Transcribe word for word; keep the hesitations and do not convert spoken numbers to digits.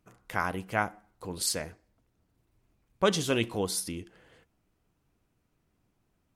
carica con sé. Poi ci sono i costi.